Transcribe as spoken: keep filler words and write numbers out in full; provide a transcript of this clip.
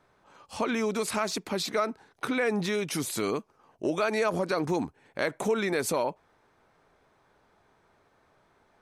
헐리우드 사십팔 시간 클렌즈 주스, 오가니아 화장품 에콜린에서